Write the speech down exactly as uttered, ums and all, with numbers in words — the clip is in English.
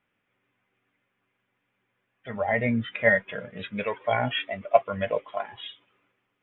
The riding's character is middle class and upper middle class.